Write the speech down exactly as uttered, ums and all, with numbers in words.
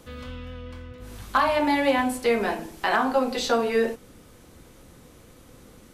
I am Marianne Stearman and I'm going to show you